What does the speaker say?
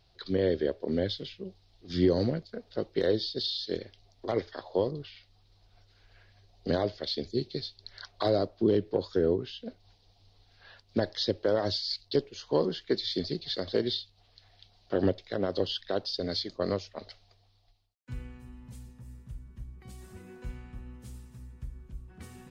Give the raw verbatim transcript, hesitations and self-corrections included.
εκμεύει από μέσα σου βιώματα τα οποία είσαι σε αλφα χώρους, με αλφα συνθήκες, αλλά που υποχρεούσε να ξεπεράσεις και τους χώρους και τις συνθήκες αν θέλεις πραγματικά να δώσεις κάτι σε ένα σύγχρονό σου άνθρωπο.